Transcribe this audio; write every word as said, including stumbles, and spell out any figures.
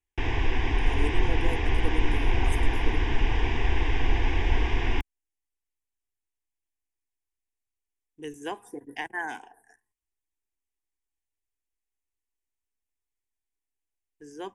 بالظبط يعني انا بالظبط